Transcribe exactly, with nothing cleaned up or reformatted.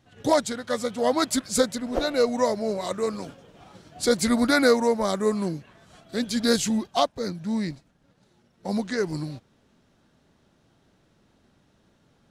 Coach the Cassette, one century within a room, I don't know. Century within a room, I don't know. And they should up and do it. I'm okay,